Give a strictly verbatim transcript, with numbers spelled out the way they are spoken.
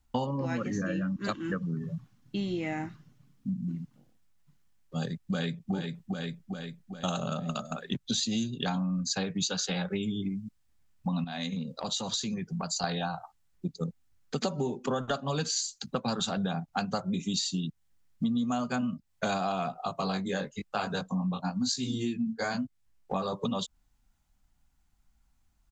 Oh, itu aja iya, sih. Yang cup ya Bu ya. Iya. Hmm. Baik, baik, baik, baik, baik, baik. Uh, itu sih yang saya bisa sharing mengenai outsourcing di tempat saya gitu. Tetap Bu, product knowledge tetap harus ada antar divisi. Minimal kan uh, apalagi kita ada pengembangan mesin kan, walaupun